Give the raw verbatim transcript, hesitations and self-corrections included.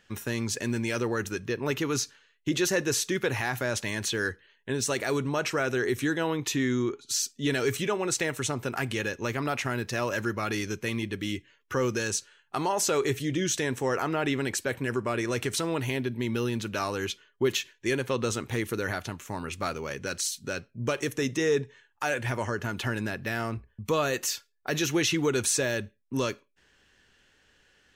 things and then the other words that didn't. Like it was, he just had this stupid half-assed answer. And it's like, I would much rather, if you're going to, you know, if you don't want to stand for something, I get it. Like, I'm not trying to tell everybody that they need to be pro this. I'm also, if you do stand for it, I'm not even expecting everybody. Like, if someone handed me millions of dollars, which the N F L doesn't pay for their halftime performers, by the way, that's that. But if they did, I'd have a hard time turning that down. But I just wish he would have said, look,